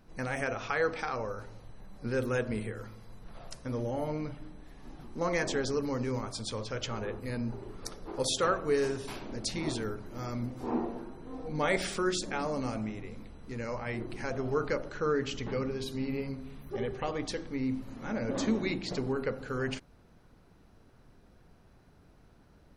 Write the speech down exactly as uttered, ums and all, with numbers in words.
And I had a higher power that led me here. And the long, long answer is a little more nuanced, and so I'll touch on it. And I'll start with a teaser. Um, my first Al-Anon meeting, you know, I had to work up courage to go to this meeting, and it probably took me, I don't know, two weeks to work up courage